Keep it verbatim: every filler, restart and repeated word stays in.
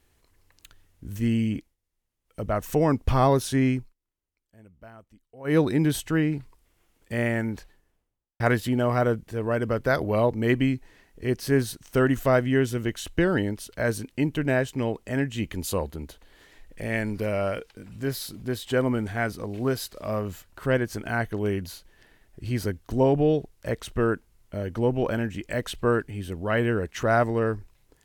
the about foreign policy and about the oil industry. And how does he know how to, to write about that? Well, maybe it's his thirty-five years of experience as an international energy consultant. And uh, this this gentleman has a list of credits and accolades. He's a global expert, a global energy expert. He's a writer, a traveler.